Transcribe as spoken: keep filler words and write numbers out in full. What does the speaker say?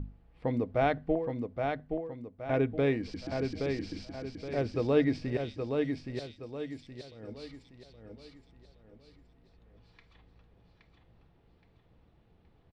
From the backboard, from the backboard, from the back, added bass, added bass, as the legacy, as the legacy, as the legacy, as the legacy, as the legacy.